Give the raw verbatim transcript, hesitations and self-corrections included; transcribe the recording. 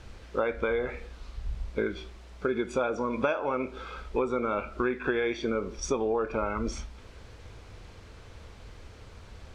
right there. There's a pretty good sized one. That one wasn't a recreation of Civil War times.